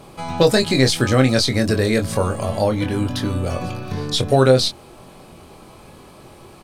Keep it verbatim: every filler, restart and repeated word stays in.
Well, thank you guys for joining us again today and for uh, all you do to uh, support us.